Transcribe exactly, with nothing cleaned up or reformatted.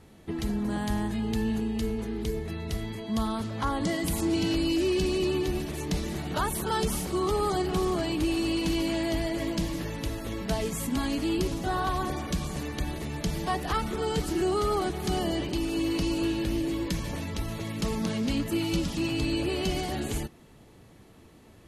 Maak alles nuut, was my skoon o Heer, wys my die pad, wat ek moet loop vir U, vul my met die Gees.